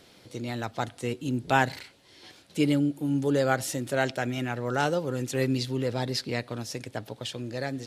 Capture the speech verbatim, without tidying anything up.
Tenía en la parte impar, tiene un, un bulevar central también arbolado, pero dentro de mis bulevares que ya conocen que tampoco son grandes.